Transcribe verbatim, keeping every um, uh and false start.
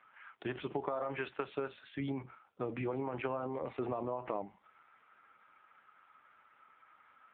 Takže předpokládám, že jste se se svým bývalým manželem seznámila tam.